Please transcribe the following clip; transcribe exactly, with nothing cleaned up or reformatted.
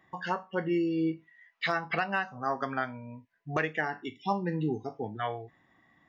ครับพอดีทางพนักงานของเรากำลังบริการอีกห้องนึงอยู่ครับผมเรา